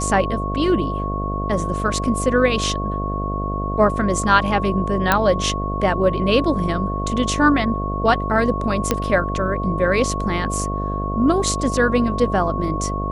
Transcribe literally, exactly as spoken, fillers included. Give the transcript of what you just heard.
sight of beauty as the first consideration, or from his not having the knowledge that would enable him to determine what are the points of character in various plants most deserving of development